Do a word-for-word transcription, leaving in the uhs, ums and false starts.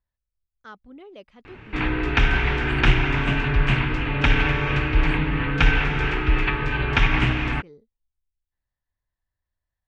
আপোনাৰ লেখাটো